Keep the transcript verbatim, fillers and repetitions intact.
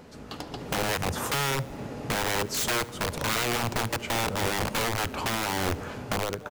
When it is full, let it soak so it's already room temperature, and then over time, let it